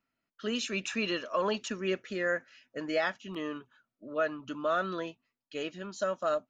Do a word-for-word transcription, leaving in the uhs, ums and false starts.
Police retreated only to reappear in the afternoon when Dumanli gave himself up